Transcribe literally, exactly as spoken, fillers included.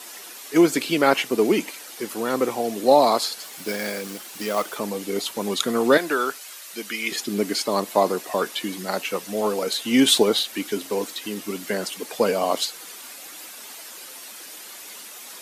it was the key matchup of the week. If Ram at home lost, then the outcome of this one was going to render the Beast and the Gaston Father Part two's matchup more or less useless because both teams would advance to the playoffs.